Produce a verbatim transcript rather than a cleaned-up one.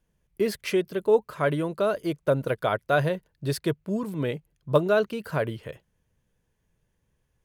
इस क्षेत्र को खाड़ियों का एक तंत्र काटता है जिसके पूर्व में बंगाल की खाड़ी है।